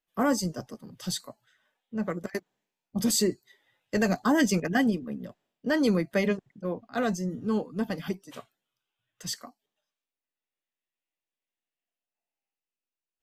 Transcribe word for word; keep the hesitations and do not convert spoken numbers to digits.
アラジンだったと思う、確か。だからだい、私、え、だからアラジンが何人もいるの。何人もいっぱいいるんだけど、アラジンの中に入ってた。確か。